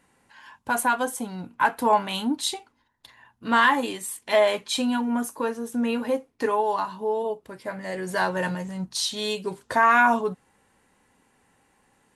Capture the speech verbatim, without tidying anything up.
Passava assim, atualmente, mas é, tinha algumas coisas meio retrô, a roupa que a mulher usava era mais antiga, o carro